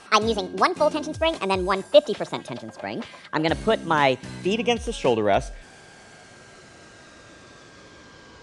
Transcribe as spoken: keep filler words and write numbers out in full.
I'm using one full tension spring and then one fifty percent tension spring. I'm going to put my feet against the shoulder rest.